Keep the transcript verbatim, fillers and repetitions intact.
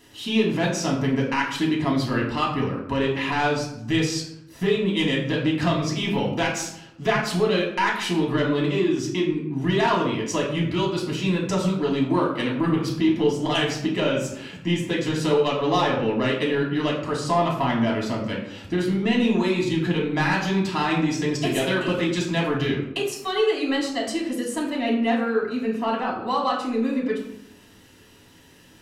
he invents something that actually becomes very popular, but it has this thing in it that becomes evil. That's that's what an actual gremlin is in reality. It's like you build this machine that doesn't really work, and it ruins people's lives because these things are so unreliable, right? And you're you're like personifying that or something. There's many ways you could imagine tying these things together, it's, but they just never do. It's funny that you mentioned that too, because it's something I never even thought about while watching the movie, but